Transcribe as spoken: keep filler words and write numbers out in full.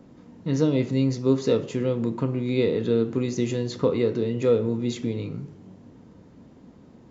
and some evenings both sets of children would congregate at the police station's courtyard to enjoy a movie screening